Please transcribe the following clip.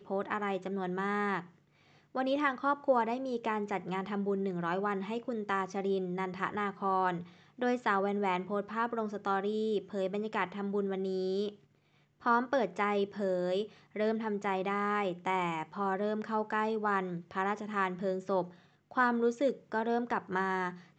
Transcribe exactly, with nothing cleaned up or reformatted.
โพสต์อะไรจำนวนมากวันนี้ทางครอบครัวได้มีการจัดงานทำบุญหนึ่งร้อยวันให้คุณตาชรินทร์นันทนาครโดยสาวแหวนแหวนโพสต์ภาพลงสตอรี่เผยบรรยากาศทำบุญวันนี้พร้อมเปิดใจเผยเริ่มทำใจได้แต่พอเริ่มเข้าใกล้วันพระราชทานเพลิงศพความรู้สึกก็เริ่มกลับมา